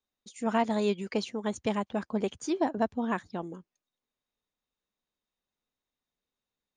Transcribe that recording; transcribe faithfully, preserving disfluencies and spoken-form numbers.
Posturale rééducation respiratoire collective, vaporarium.